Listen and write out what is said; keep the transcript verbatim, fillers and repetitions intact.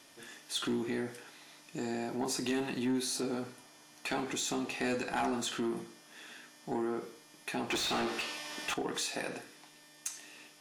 screw here. Uh, once again, use a countersunk head Allen screw or a countersunk Torx head.